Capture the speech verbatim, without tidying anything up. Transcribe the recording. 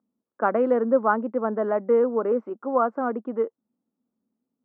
கடையில இருந்து வாங்கிட்டு வந்த லட்டு ஒரே சிக்கு வாசம் அடிக்குது.